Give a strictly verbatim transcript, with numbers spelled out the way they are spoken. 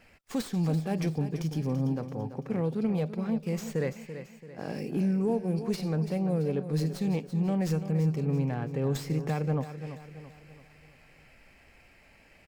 fosse un vantaggio competitivo non da poco, però l'autonomia può anche essere eh, il luogo in cui si mantengono delle posizioni non esattamente illuminate o si ritardano